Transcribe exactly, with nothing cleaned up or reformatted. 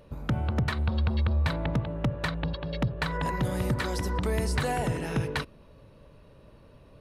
I know you crossed the bridge that I